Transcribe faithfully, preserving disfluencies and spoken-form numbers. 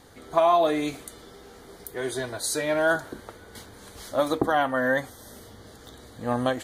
Poly goes in the center of the primary. You want to make